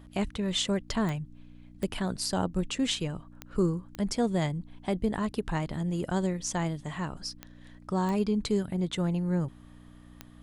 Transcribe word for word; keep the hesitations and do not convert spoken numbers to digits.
After a short time, the Count saw Bertuccio, who, until then, had been occupied on the other side of the house, glide into an adjoining room.